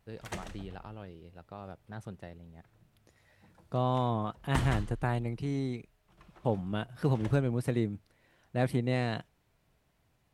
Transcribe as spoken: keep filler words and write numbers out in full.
เออออกมาดีแล้วอร่อยแล้วก็แบบน่าสนใจอะไรเงี้ยก็อาหารสไตล์หนึ่งที่ผมอะคือผมมีเพื่อนเป็นมุสลิมแล้วทีเนี้ย